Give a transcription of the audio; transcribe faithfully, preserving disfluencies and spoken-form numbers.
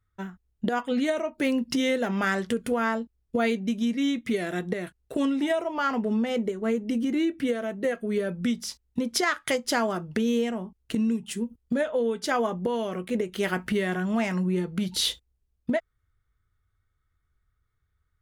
dok lyeto piny tye lamal tutwal wa i digiri pyeradek kun lyeto man obumede wa i digiri pyeradek wiye abic ni cakke cawa abiro ki nucu me o cawa aboro ki dakika pyerangwen wiye abic